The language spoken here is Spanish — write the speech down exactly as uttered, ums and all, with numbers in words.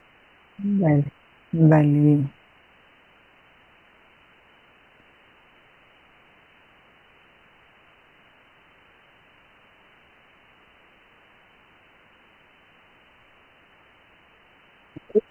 Dale, dale, dime.